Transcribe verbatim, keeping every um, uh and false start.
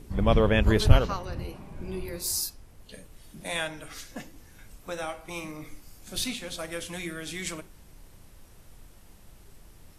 The mother of Andrea Snyder. Holiday, New Year's. Okay. And without being facetious, I guess New Year is usually